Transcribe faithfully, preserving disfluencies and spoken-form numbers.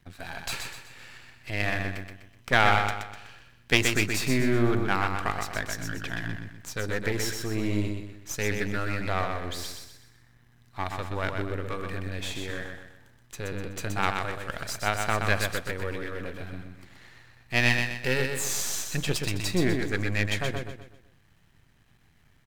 of that, and got basically two non-prospects in return. So they basically saved a million dollars off of what we would have owed him this year to to not play for us. That's how desperate they were to get rid of him. And it, it's interesting too, because I mean they tried to